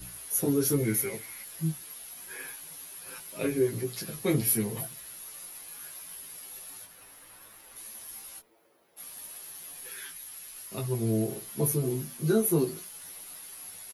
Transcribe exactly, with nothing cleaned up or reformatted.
存在するんですよ。あれめっちゃかっこいいんですよ。あの、まあ、その、ジャズを